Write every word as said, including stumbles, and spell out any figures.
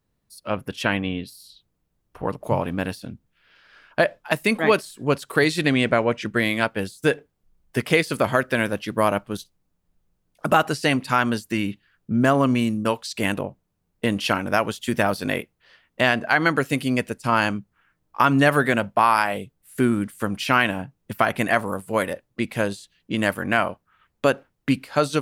of the Chinese poor quality medicine. I, I think right. what's what's crazy to me about what you're bringing up is that the case of the heart thinner that you brought up was about the same time as the melamine milk scandal in China. That was two thousand eight. And I remember thinking at the time, I'm never going to buy food from China if I can ever avoid it, because you never know. But because of